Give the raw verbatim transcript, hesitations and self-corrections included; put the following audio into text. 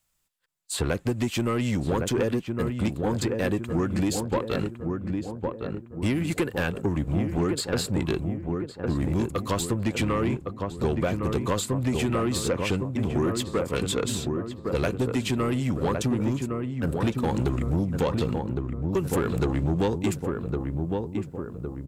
Select the dictionary you want to edit and click on the Edit Word List button. Here you can add or remove words as needed. To remove a custom dictionary, go back to the Custom Dictionaries section in Words Preferences. Select the dictionary you want to remove and click on the Remove button. Confirm the removal if